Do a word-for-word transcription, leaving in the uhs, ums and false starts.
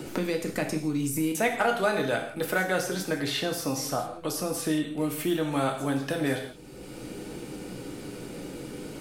peuvent être catégorisés. cinq عرض وانلا نفراغا سرس نغشين سنسا وسنسي ون فيلم وان تمر